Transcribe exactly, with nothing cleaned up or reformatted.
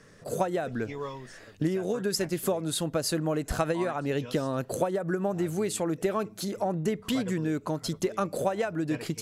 Incroyable. Les héros de cet effort ne sont pas seulement les travailleurs américains, incroyablement dévoués sur le terrain qui, en dépit d'une quantité incroyable de critiques,